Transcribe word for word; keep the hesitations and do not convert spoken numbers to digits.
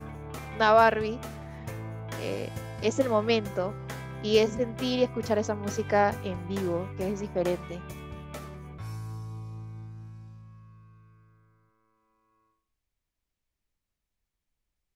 una Barbie, eh, es el momento y es sentir y escuchar esa música en vivo, que es diferente.